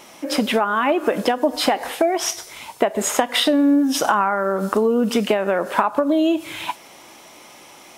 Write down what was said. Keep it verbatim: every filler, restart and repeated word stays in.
To dry, but double check first that the sections are glued together properly.